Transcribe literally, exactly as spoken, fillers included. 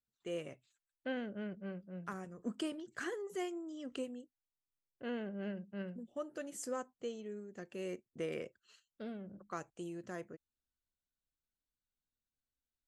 て、うんうんうんうん、あの受け身、完全に受け身、うんうんうん、もう本当に座っているだけで、うん、とかっていうタイプ